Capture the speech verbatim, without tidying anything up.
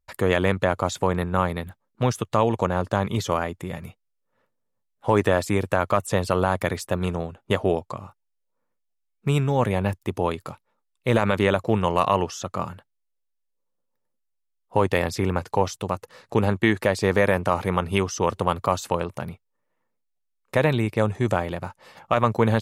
Ähkö ja lempeäkasvoinen nainen muistuttaa ulkonäöltään isoäitiäni. Hoitaja siirtää katseensa lääkäristä minuun ja huokaa. Niin nuori ja nätti poika, elämä vielä kunnolla alussakaan. Hoitajan silmät kostuvat, kun hän pyyhkäisee verentahriman hiussuortuvan kasvoiltani. Kädenliike on hyväilevä, aivan kuin hän